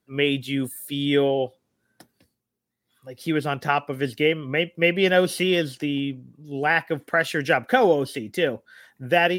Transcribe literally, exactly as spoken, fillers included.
made you feel like he was on top of his game? Maybe, maybe an O C is the lack of pressure job, co-O C too, that he